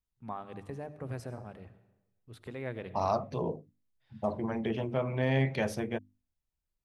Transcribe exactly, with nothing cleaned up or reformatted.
मांग रहे थे शायद प्रोफेसर हमारे, उसके लिए क्या करेंगे? हाँ तो डॉक्यूमेंटेशन पे हमने कैसे क्या